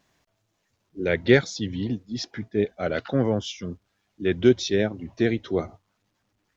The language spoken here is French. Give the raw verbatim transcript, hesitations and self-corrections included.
La guerre civile disputait à la Convention les deux tiers du territoire.